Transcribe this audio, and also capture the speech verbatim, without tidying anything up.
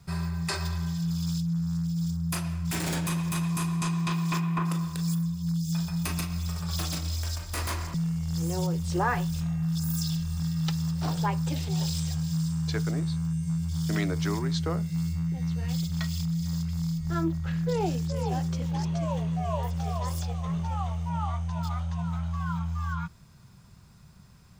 You know what it's like. It's like Tiffany's. Tiffany's? You mean the jewelry store? That's right. I'm crazy about Tiffany.